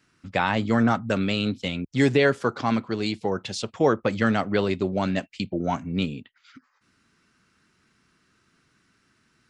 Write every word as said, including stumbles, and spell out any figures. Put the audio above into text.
guy. You're not the main thing. You're there for comic relief or to support, but you're not really the one that people want and need.